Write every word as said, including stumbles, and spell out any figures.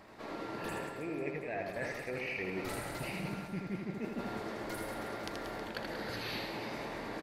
Ooh, look at that. Best Coast shade.